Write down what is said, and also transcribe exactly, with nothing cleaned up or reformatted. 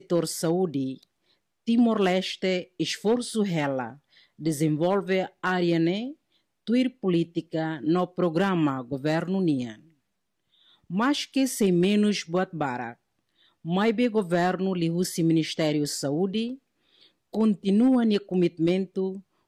setor saúde, Timor-Leste esforço ela desenvolve área ne tuir política no programa governo nian. Mas que sem menos buat barak, mais bem governo lihusi Ministério Saúde continua no comitimento